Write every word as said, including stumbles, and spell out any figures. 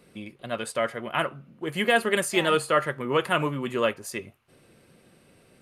another Star Trek movie. I don't, if you guys were going to see yeah. another Star Trek movie, what kind of movie would you like to see?